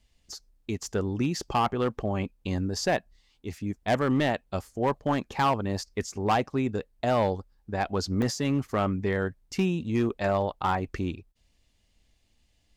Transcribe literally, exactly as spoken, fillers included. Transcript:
It's the least popular point in the set. If you've ever met a four-point Calvinist, it's likely the L that was missing from their T U L I P.